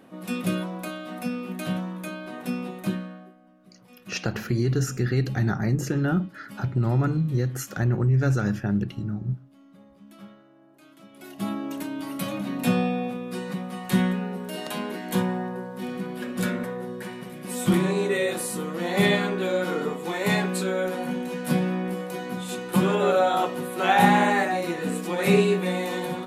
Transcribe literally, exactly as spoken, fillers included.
Statt für jedes Gerät eine einzelne, hat Norman jetzt eine Universalfernbedienung. Sweetest surrender of winter. She put up a flag, it's waving.